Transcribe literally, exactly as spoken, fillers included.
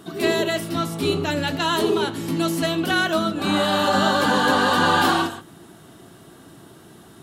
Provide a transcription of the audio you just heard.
Mujeres nos quitan la calma, nos sembraron miedo.